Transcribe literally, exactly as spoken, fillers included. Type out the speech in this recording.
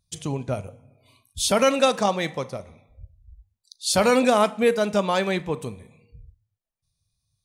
చూస్తూ ఉంటారు. సడన్గా కామైపోతారు. సడన్గా ఆత్మీయత అంతా మాయమైపోతుంది.